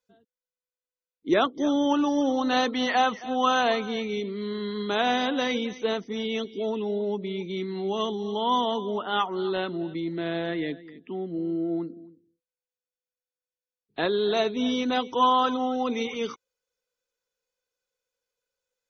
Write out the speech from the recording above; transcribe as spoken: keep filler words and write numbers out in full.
يقولون بأفواههم ما ليس في قلوبهم والله أعلم بما يكتمون الذين قالوا لإخوانهم